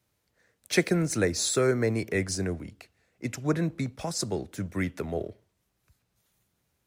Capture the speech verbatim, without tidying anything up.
Chickens lay so many eggs in a week, it wouldn't be possible to breed them all.